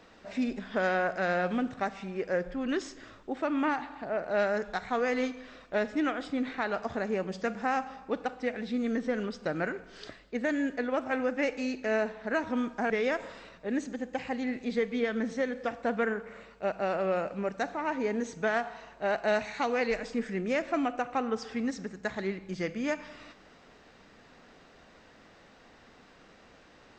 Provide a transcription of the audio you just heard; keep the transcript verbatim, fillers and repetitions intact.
في منطقة في تونس، وفما حوالي اثنين وعشرين حالة أخرى هي مشتبهة، والتقطيع الجيني مازال مستمر. إذن الوضع الوبائي رغم هذا نسبة التحاليل الإيجابية مازالت تعتبر مرتفعة، هي نسبة حوالي عشرين بالمئة، فما تقلص في نسبة التحاليل الإيجابية.